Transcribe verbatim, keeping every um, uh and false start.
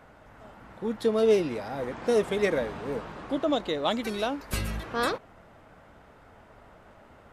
கூச்சமாவே இல்லையா? எத்தனை ஃபெயிலியர் ஆகுது? கூட்டமா இருக்கே, வாங்கிட்டீங்களா?